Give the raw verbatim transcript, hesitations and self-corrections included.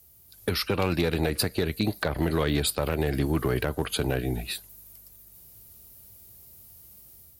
Euskaraldiaren aitzakiarekin Karmelo Ayestaranen liburua irakurtzen ari naiz.